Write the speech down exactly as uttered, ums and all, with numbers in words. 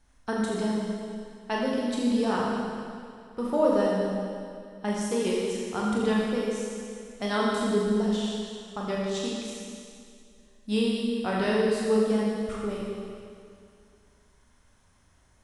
Unto them I look into the eye. Before them I say it unto their face, and unto the blush on their cheeks. Ye are those who again pray.